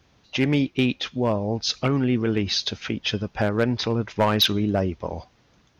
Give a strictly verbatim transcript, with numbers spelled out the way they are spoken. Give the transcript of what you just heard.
Jimmy Eat World's only release to feature the Parental Advisory label.